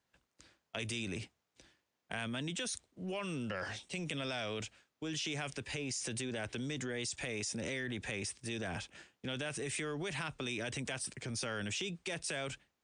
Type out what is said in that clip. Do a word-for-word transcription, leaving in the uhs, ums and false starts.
ideally. Um, and you just wonder, thinking aloud, will she have the pace to do that, the mid-race pace and the early pace to do that? You know, that's, if you're with Happily, I think that's the concern. If she gets out